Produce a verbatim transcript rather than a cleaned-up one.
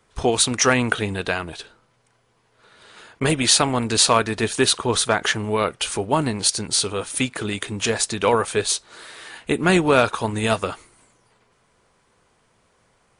pour some drain cleaner down it. Maybe someone decided if this course of action worked for one instance of a fecally congested orifice, it may work on the other.